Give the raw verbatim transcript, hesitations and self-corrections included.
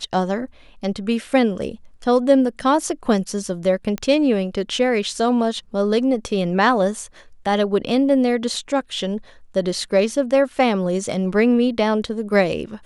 each other and to be friendly, told them the consequences of their continuing to cherish so much malignity and malice, that it would end in their destruction, the disgrace of their families, and bring me down to the grave.